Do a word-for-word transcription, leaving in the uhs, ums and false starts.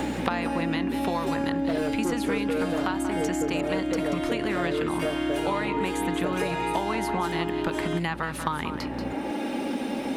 by women for women. Pieces range from classic to statement to completely original. Aurate makes the jewelry you've always wanted but could never find.